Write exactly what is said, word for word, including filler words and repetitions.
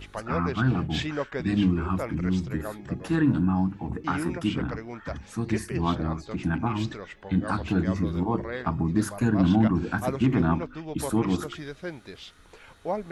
españoles, sino que disfrutan restregándonos. Y uno se pregunta, ¿qué pensarán dos ministros, pongamos que hablo de Borrell, de Marlaska, a los que uno tuvo por listos y decentes? O al